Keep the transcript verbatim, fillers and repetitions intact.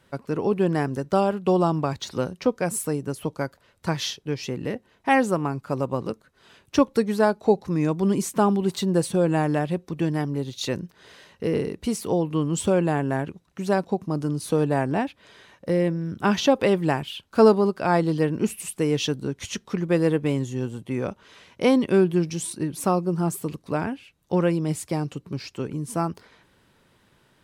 sokakları o dönemde dar, dolambaçlı, çok az sayıda sokak taş döşeli, her zaman kalabalık. Çok da güzel kokmuyor. Bunu İstanbul için de söylerler hep bu dönemler için. E, pis olduğunu söylerler, güzel kokmadığını söylerler. E, ahşap evler, kalabalık ailelerin üst üste yaşadığı küçük kulübelere benziyordu diyor. En öldürücü salgın hastalıklar orayı mesken tutmuştu. İnsan